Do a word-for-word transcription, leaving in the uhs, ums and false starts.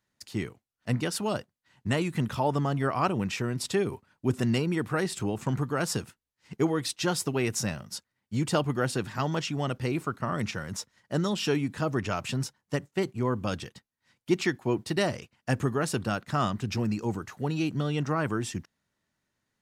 Q. And guess what? Now you can call them on your auto insurance too with the Name Your Price tool from Progressive. It works just the way it sounds. You tell Progressive how much you want to pay for car insurance, and they'll show you coverage options that fit your budget. Get your quote today at Progressive dot com to join the over twenty-eight million drivers who...